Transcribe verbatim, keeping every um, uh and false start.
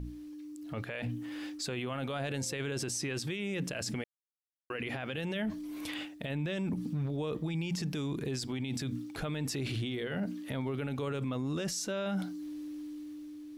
Okay, so you want to go ahead and save it as a C S V. It's asking me to already have it in there. And then what we need to do is we need to come into here and we're going to go to Melissa